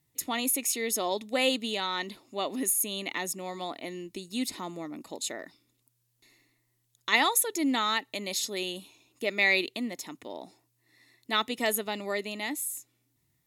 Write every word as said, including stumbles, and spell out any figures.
twenty-six years old, way beyond what was seen as normal in the Utah Mormon culture. I also did not initially get married in the temple, not because of unworthiness,